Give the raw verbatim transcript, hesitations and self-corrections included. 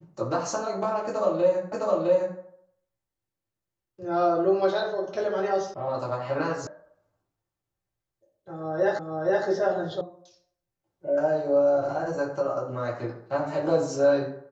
طب ده احسن لك بقى كده ولا ايه كده ولا ايه؟ اه لو مش عارف هو بيتكلم عن ايه اصلا. اه طب هنحلها ازاي؟ اه يا اخي آه يا اخي سهل ان شاء الله. ايوه عايزك ترقد معايا كده، هنحلها ازاي؟